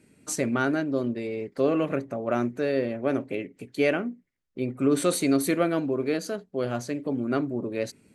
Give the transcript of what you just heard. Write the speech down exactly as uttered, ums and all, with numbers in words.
semana en donde todos los restaurantes, bueno, que, que quieran, incluso si no sirven hamburguesas, pues hacen como una hamburguesa